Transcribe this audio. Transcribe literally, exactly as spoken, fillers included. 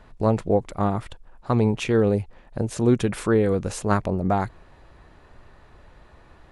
Blunt walked aft, humming cheerily, and saluted Frere with a slap on the back.